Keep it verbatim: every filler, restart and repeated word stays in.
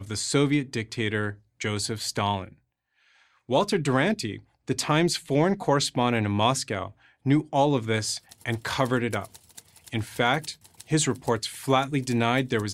of the Soviet dictator Joseph Stalin. Walter Duranty, the Times foreign correspondent in Moscow, knew all of this and covered it up. In fact, his reports flatly denied there was